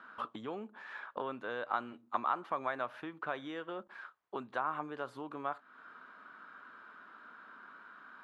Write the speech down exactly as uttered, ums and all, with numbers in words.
jung und äh, an, am Anfang meiner Filmkarriere und da haben wir das so gemacht,